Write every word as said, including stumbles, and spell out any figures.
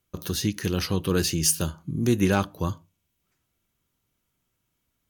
fatto sì che la ciotola esista. Vedi l'acqua?